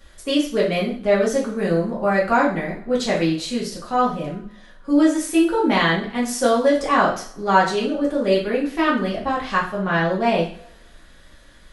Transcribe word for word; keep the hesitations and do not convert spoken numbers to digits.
These women, there was a groom or a gardener, whichever you choose to call him, who was a single man and so lived out, lodging with a laboring family about half a mile away.